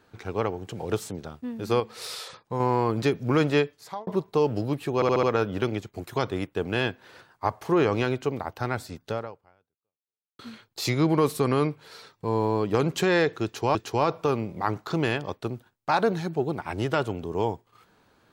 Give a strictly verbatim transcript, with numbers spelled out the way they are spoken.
결과라고 보면 좀 어렵습니다. 음. 그래서 어 이제 물론 이제 사월부터 무급 휴가라 이런 게 좀 본격화가 되기 때문에 앞으로 영향이 좀 나타날 수 있다라고 봐야 돼요. 지금으로서는 어 연초에 그 좋아 좋았던 만큼의 어떤 빠른 회복은 아니다 정도로